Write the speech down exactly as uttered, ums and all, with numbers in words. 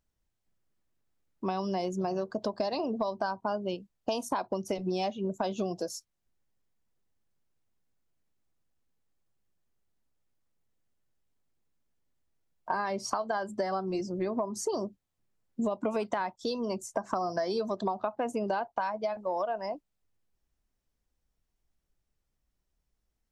Maionese, mas eu que tô querendo voltar a fazer. Quem sabe quando você vier, a gente faz juntas. Ai, saudades dela mesmo, viu? Vamos sim. Vou aproveitar aqui, menina, que você tá falando aí. Eu vou tomar um cafezinho da tarde agora, né?